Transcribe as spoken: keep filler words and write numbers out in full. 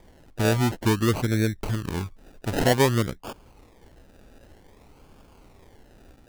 while he stood listening intently for several minutes.